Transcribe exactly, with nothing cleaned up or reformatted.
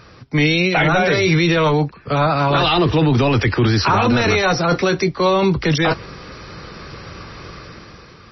My, Andrej ich videl, ale... ale áno, klobúk dole, tie kurzy sú Almeria s Atletikom, keďže...